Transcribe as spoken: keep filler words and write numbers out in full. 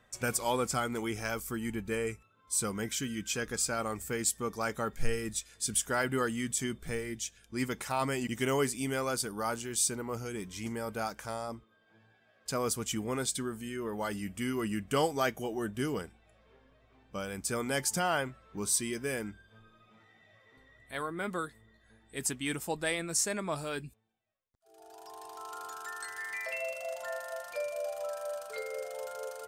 That's all the time that we have for you today. So make sure you check us out on Facebook, like our page, subscribe to our YouTube page, leave a comment. You can always email us at rogers cinema hood at gmail dot com. Tell us what you want us to review or why you do or you don't like what we're doing. But until next time, we'll see you then. And remember, it's a beautiful day in the Cinema Hood.